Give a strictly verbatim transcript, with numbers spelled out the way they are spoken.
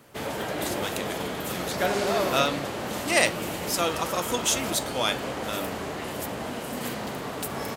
Um, yeah, so I, th I thought she was quite um,